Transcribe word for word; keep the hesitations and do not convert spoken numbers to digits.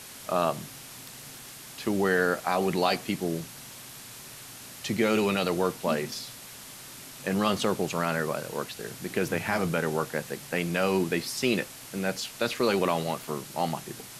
um, to where I would like people to go to another workplace and run circles around everybody that works there because they have a better work ethic. They know, they've seen it. And that's, that's really what I want for all my people.